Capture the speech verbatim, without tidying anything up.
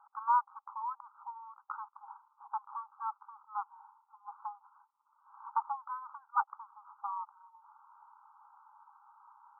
Amongst a poor deformed creature and taken after his mother in the face, I think goes as much as his father in him.